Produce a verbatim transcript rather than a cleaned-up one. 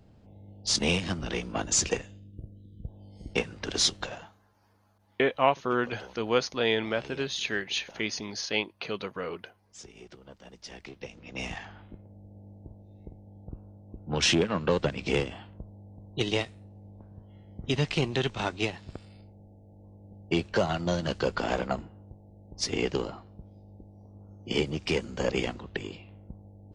സ്നേഹം നിറയും മനസ്സില് എന്തൊരു സുഖ. It offered the Wesleyan Methodist Church facing Saint Kilda Road. സേതുവിനെ തനിച്ചാക്കിയിട്ട് എങ്ങനെയാ? മുഷിയനുണ്ടോ തനിക്ക്? ഇല്ല, ഇതൊക്കെ എന്റെ ഒരു ഭാഗ്യ. ഈ കാണുന്നതിനൊക്കെ കാരണം സേതുവാ. എനിക്ക് എന്തറിയാം കുട്ടി.